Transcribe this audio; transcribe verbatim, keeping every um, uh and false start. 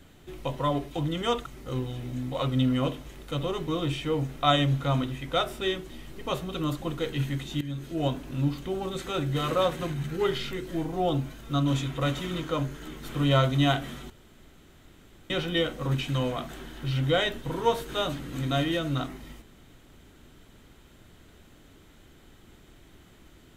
Поправил огнемет, э, огнемет, который был еще в АМК модификации. И посмотрим, насколько эффективен он. Ну что можно сказать, гораздо больший урон наносит противникам струя огня, нежели ручного. Сжигает просто мгновенно.